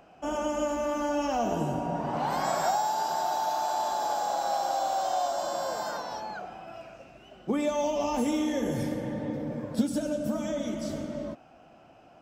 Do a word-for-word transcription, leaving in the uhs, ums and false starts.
We all are here to celebrate